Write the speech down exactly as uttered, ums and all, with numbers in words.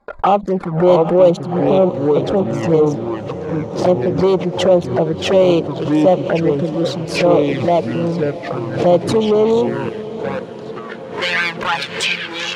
often forbid boys to become apprentices and forbid the choice of a trade except under conditions. So that means that too many